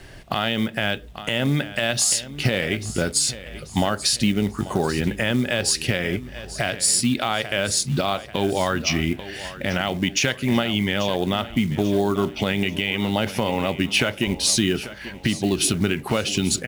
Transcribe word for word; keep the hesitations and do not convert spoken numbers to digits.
I am at M S K, that's Mark Steven Krikorian, M S K at C I S dot org, and I'll be checking my email. I will not be bored or playing a game on my phone. I'll be checking to see if people have submitted questions.